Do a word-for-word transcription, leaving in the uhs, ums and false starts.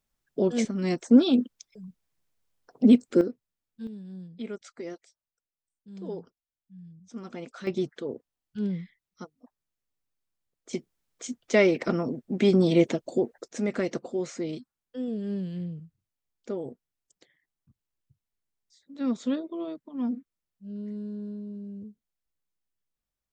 大うん。きさのやつにうん。リップうんうん。色つくやつと、うん。うん。その中に鍵と、うん。あの、ちちっちゃい、あの、瓶に入れたこう詰め替えた香水うんうんうん。と、でもそれぐらいかな。うーん。